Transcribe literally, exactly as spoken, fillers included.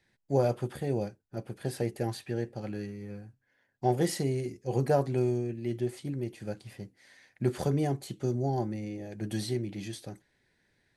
Ouais, à peu près, ouais. À peu près, ça a été inspiré par les, heu en vrai, c'est regarde le les deux films et tu vas kiffer. Le premier un petit peu moins, mais heu, le deuxième il est juste inc